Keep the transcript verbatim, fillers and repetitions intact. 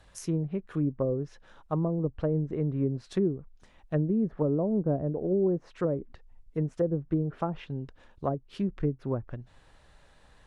seen hickory bows among the Plains Indians too, and these were longer and always straight, instead of being fashioned like Cupid's weapon.